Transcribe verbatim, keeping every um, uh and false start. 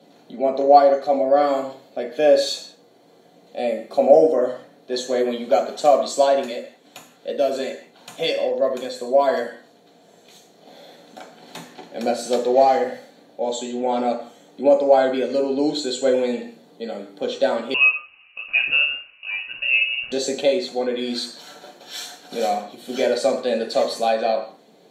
you want the wire to come around like this and come over. This way when you got the tub, you're sliding it, it doesn't hit or rub against the wire and messes up the wire. Also, you wanna you want the wire to be a little loose. This way when you know you push down here, just in case one of these, you know, you forget or something, the tub slides out.